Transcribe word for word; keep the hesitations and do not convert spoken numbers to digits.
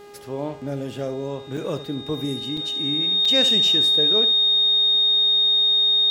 Należałoby o tym powiedzieć i cieszyć się z tego.